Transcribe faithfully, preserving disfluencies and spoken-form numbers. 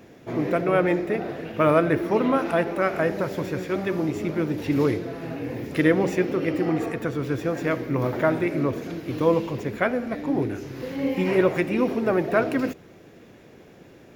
Juntar nuevamente para darle forma a esta, a esta asociación de municipios de Chiloé. Queremos, ¿cierto?, que este, esta asociación sea los alcaldes y, los, y todos los concejales de las comunas. Y el objetivo fundamental que